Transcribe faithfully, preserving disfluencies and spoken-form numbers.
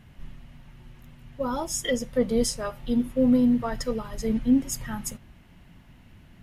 Wells is a producer of Informing, Vitalizing, Indispensable.